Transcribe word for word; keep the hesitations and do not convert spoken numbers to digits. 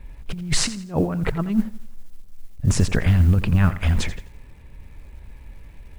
Can you see no one coming?" And Sister Anne, looking out, answered,